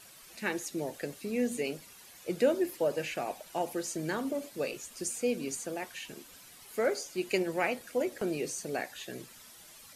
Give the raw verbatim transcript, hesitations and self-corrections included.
times more confusing, Adobe Photoshop offers a number of ways to save your selection. First, you can right-click on your selection.